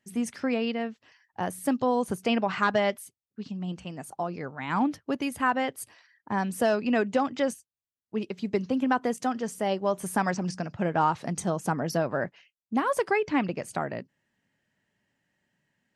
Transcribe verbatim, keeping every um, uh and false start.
these creative, uh, simple, sustainable habits. We can maintain this all year round with these habits. Um, so, you know, don't just, if you've been thinking about this, don't just say, well, it's the summer, so I'm just going to put it off until summer's over. Now's a great time to get started.